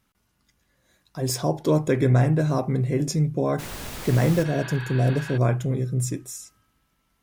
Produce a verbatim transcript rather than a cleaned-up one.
Als Hauptort der Gemeinde haben in Helsingborg Gemeinderat und Gemeindeverwaltung ihren Sitz.